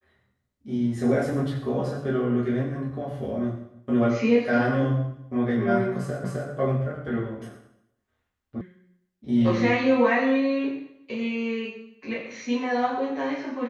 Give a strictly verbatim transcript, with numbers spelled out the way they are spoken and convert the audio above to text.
Y se puede hacer muchas cosas, pero lo que venden es como fome. Bueno, igual cada ¿Cierto? año como que hay más Mm, cosas para comprar, pero... O sea, Y yo igual eh, cle- sí me he dado cuenta de eso